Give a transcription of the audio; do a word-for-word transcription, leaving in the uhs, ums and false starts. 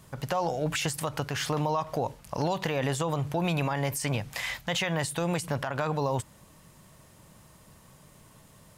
Капитал общества «Татышлы-молоко». Лот реализован по минимальной цене. Начальная стоимость на торгах была установлена.